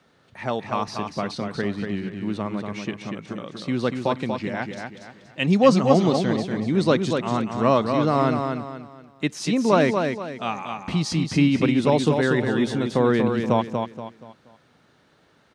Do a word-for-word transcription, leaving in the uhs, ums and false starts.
held hostage by some crazy dude who was on like a shit ton of drugs. He was like fucking jacked, and he wasn't homeless or anything. He was like just on drugs. He was on. It seemed like P C P, but he was also very hallucinatory, and he thought.